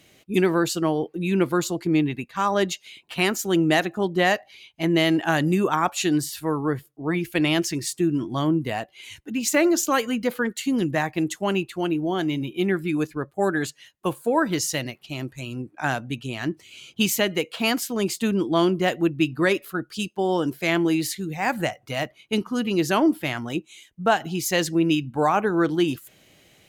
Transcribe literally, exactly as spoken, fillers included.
universal universal community college, canceling medical debt, and then uh, new options for re- refinancing student loan debt. But he sang a slightly different tune back in twenty twenty-one in an interview with reporters before his Senate campaign uh, began. He said that canceling student loan debt would be great for people and families who have that debt, including his own family. But he says we need broader relief